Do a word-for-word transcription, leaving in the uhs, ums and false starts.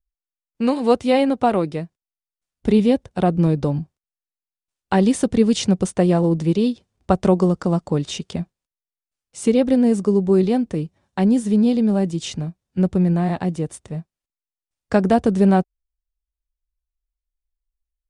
Ну вот я и на пороге. Привет, родной дом. Алиса привычно постояла у дверей, потрогала колокольчики. Серебряные с голубой лентой, они звенели мелодично, напоминая о детстве. Когда-то двенадцать